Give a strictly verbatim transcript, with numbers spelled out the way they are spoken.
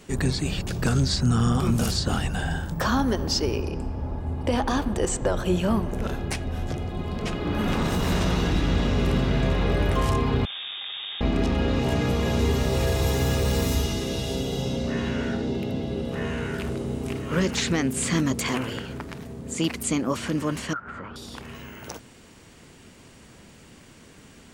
Ihr Gesicht ganz nah an das seine. Kommen Sie. Der Abend ist noch jung. Richmond Cemetery, siebzehn Uhr fünfundvierzig.